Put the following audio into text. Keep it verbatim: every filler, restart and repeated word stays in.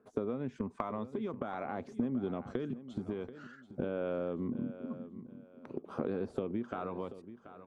زدنشون فرانسه یا برعکس نمیدونم، خیلی چیز حسابی قراقاتی.